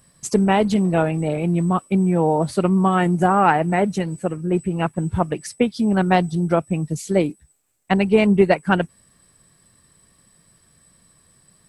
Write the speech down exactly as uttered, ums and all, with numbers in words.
Just imagine going there in your in your sort of mind's eye. Imagine sort of leaping up in public speaking, and imagine dropping to sleep. And again, do that kind of